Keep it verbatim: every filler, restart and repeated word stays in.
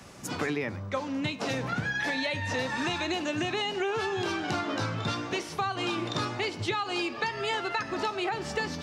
It's brilliant. Go native, creative, living in the living room. This folly is jolly. Bend me over backwards on me hostess.